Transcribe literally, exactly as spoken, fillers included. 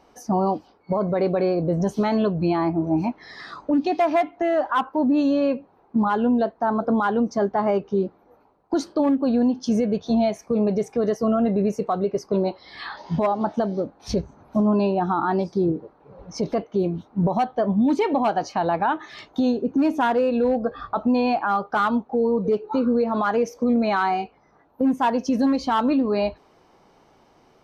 बहुत बड़े बड़े बिजनेसमैन लोग भी आए हुए हैं, उनके तहत आपको भी ये मालूम लगता मतलब मालूम चलता है कि कुछ तो उनको यूनिक चीज़ें दिखी हैं स्कूल में, जिसकी वजह से उन्होंने बीबीसी पब्लिक स्कूल में मतलब उन्होंने यहाँ आने की शिरकत की। बहुत मुझे बहुत अच्छा लगा कि इतने सारे लोग अपने आ, काम को देखते हुए हमारे स्कूल में आए, इन सारी चीज़ों में शामिल हुए।